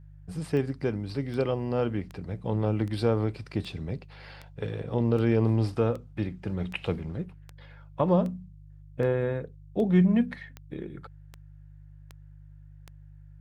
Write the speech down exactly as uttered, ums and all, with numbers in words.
Sevdiklerimizle güzel anılar biriktirmek, onlarla güzel vakit geçirmek, e, onları yanımızda biriktirmek, tutabilmek. Ama e, o günlük e,